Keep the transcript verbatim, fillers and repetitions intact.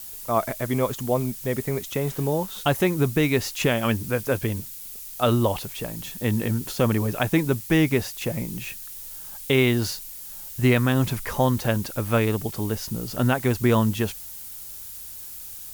Uh, have you noticed one maybe thing that's changed the most? I think the biggest change, I mean, there, there's been a lot of change in, in so many ways. I think the biggest change is the amount of content available to listeners, and that goes beyond just